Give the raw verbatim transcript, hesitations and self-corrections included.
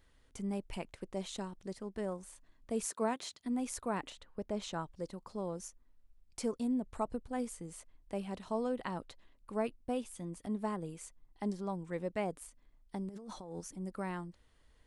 And they pecked with their sharp little bills, they scratched and they scratched with their sharp little claws, till in the proper places they had hollowed out great basins and valleys, and long river beds, and little holes in the ground.